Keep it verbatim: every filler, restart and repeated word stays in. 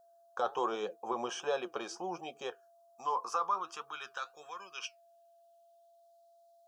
которые вымышляли прислужники, но забавы те были такого рода, что